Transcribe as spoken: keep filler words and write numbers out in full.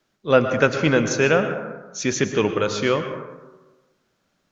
L'entitat financera, si accepta l'operació,